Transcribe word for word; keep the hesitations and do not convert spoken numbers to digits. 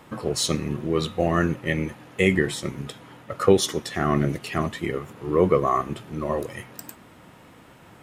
Thorkildsen was born in Egersund, a coastal town in the county of Rogaland, Norway.